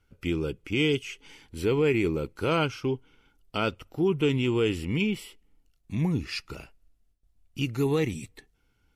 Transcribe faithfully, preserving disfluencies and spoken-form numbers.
Пила печь, заварила кашу, откуда ни возьмись мышка, и говорит: